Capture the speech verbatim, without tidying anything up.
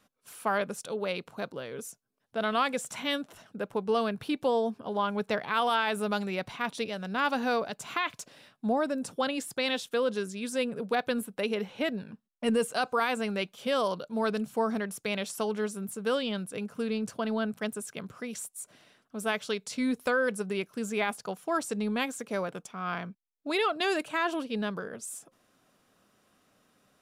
farthest away pueblos. Then on August tenth, the Puebloan people, along with their allies among the Apache and the Navajo, attacked more than twenty Spanish villages using weapons that they had hidden. In this uprising, they killed more than four hundred Spanish soldiers and civilians, including twenty-one Franciscan priests. It was actually two-thirds of the ecclesiastical force in New Mexico at the time. We don't know the casualty numbers.